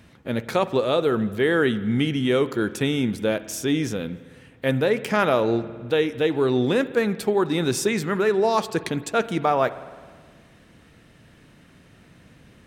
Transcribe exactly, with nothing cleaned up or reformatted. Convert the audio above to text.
and a couple of other very mediocre teams that season. And they kind of, they, they were limping toward the end of the season. Remember, they lost to Kentucky by like